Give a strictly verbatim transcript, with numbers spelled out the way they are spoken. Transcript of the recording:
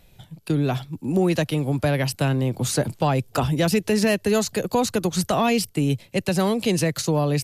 kyllä muitakin kuin pelkästään niin kuin se paikka. Ja sitten se, että jos kosketuksesta aistii, että se onkin seksuaalista,